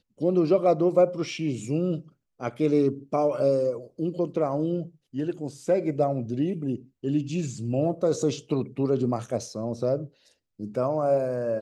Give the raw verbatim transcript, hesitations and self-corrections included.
Quando o jogador vai para o xis um, aquele pau- é, um contra um, e ele consegue dar um drible, ele desmonta essa estrutura de marcação, sabe? Então, é.